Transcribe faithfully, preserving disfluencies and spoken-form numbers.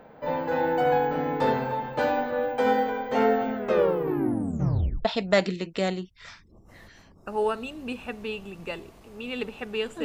بحب اجي للجالي. هو مين بيحب يجي الجلي؟ مين اللي بيحب يغسل